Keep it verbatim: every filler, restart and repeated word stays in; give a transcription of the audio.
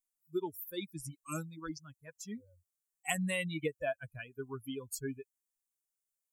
little thief is the only reason I kept you. Yeah. And then you get that, okay, the reveal too that